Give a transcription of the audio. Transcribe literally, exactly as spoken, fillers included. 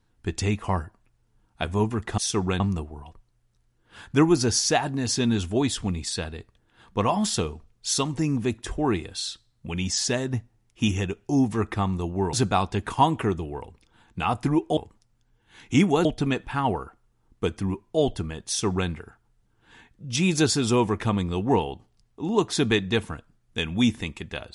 But take heart, I've overcome surrender the world. There was a sadness in his voice when he said it, but also something victorious when he said he had overcome the world. He was about to conquer the world, not through ultimate. He was ultimate power, but through ultimate surrender. Jesus' overcoming the world looks a bit different than we think it does.